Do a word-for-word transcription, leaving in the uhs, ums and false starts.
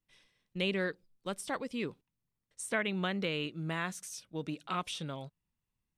Nader, let's start with you. Starting Monday, masks will be optional.